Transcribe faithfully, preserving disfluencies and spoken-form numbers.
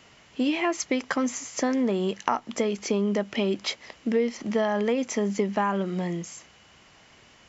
He has been consistently updating the page with the latest developments.